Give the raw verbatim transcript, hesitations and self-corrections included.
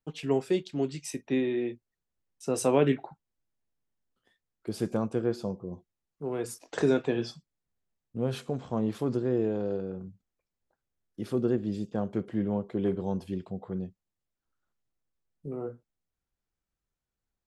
qui l'ont fait et qui m'ont dit que c'était ça ça valait le coup. Que c'était intéressant, quoi. Ouais, c'était très intéressant. Ouais, je comprends. Il faudrait, heu, il faudrait visiter un peu plus loin que les grandes villes qu'on connaît. Ouais.